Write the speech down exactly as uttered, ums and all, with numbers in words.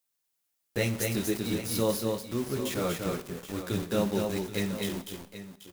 Thanks to the exhaust supercharger, we could double the engine.